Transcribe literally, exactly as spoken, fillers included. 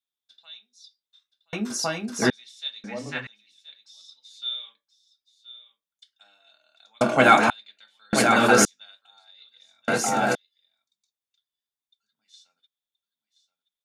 Planes, planes. There's this setting. So, so uh, I want to point out how to get there first. I noticed that I. Uh,